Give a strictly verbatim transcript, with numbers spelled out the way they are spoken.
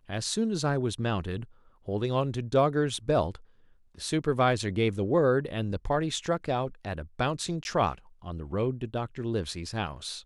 As soon as I was mounted, holding on to Dogger's belt, the supervisor gave the word and the party struck out at a bouncing trot on the road to Doctor Livesey's house.